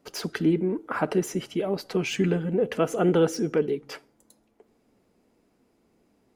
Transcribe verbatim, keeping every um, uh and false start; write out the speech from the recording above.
zu kleben, hatte sich die Austauschschülerin etwas anderes überlegt.